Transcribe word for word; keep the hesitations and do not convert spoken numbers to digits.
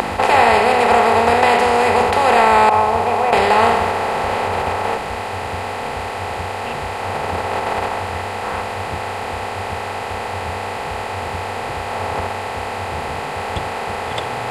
Ok, quindi proprio come metodo di cottura usi quella?